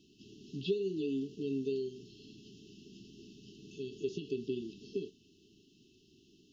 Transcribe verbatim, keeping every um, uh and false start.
generally when there uh, is something being cooked,